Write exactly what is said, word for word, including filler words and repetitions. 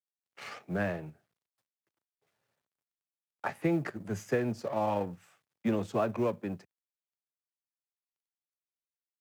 Man, I think the sense of, you know, so I grew up in